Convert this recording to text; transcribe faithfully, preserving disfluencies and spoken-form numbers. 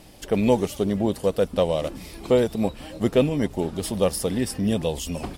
Много что не будет хватать товара. Поэтому в экономику государство лезть не должно.